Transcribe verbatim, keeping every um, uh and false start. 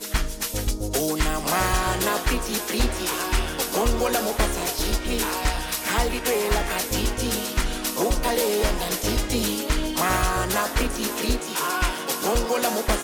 Una mana pretty pretty, Congo la mo pasa chipi, Calibre la patiti, Ukale and Titi, mana pretty pretty, Congo la mo pasa